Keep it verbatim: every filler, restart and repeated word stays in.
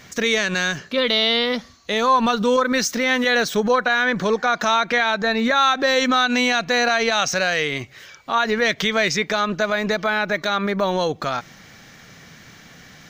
मिस्त्री है ना केड़े ए ओ मजदूर मिस्त्री हैं जेड़े सुबह टाइम ही फुलका खा के आते हैं या बेईमानी आ तेरा ही आसरा है। आज वेखी वैसी काम ते वहींदे पाया ते काम ही बहु औखा।